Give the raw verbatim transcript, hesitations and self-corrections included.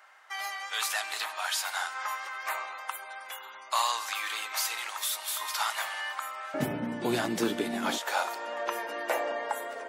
Özlemlerim var sana. Al yüreğim senin olsun sultanım. Uyandır beni aşka.